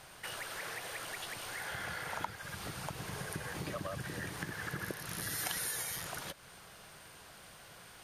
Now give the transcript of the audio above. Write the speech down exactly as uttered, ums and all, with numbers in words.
Come up here.